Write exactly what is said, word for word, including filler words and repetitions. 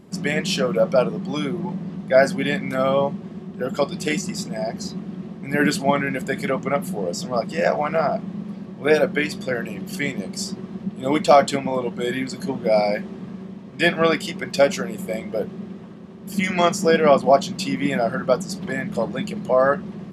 This band showed up out of the blue. Guys we didn't know. They were called the Tasty Snacks. And they were just wondering if they could open up for us. And we're like, yeah, why not? Well, they had a bass player named Phoenix. You know, we talked to him a little bit. He was a cool guy. Didn't really keep in touch or anything, but a few months later I was watching T V and I heard about this band called Linkin Park.